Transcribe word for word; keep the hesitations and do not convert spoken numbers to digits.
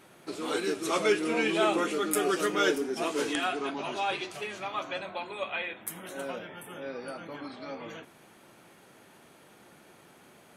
Samet Sürü'yle koşmakta koşamayız. Ya balığa gittiğin zaman benim balığı ayır. Evet, ya dokuz gram var.